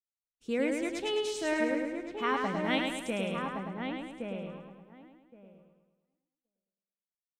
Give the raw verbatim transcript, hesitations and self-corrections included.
Here is your change, sir. Have a nice day. Have a nice day.